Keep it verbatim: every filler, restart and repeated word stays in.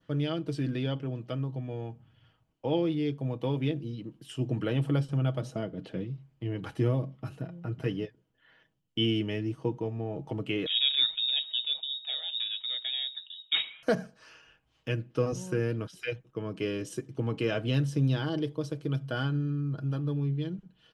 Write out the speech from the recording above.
bajoneado, entonces le iba preguntando como, oye, como todo bien, y su cumpleaños fue la semana pasada, ¿cachai? Y me pateó hasta, hasta ayer. Y me dijo como, como que, Oh, entonces, no sé, como que, se- como que habían señales, cosas que no estaban andando muy bien.